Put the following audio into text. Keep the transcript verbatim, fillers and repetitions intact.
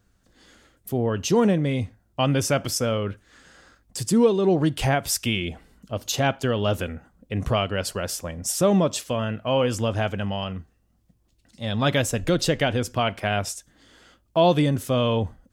for joining me on this episode to do a little recap ski of Chapter eleven in Progress Wrestling. So much fun. Always love having him on. And like I said, go check out his podcast. All the info